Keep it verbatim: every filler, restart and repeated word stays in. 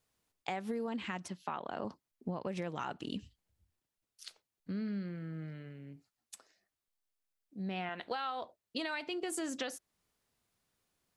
everyone had to follow, what would your law be? Mm. Man. Well, you know, I think this is just